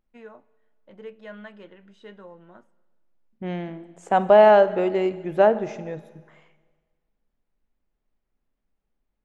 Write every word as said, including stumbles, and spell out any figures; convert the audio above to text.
Diyor. E, direkt yanına gelir, bir şey de olmaz. Hmm, sen bayağı böyle güzel düşünüyorsun.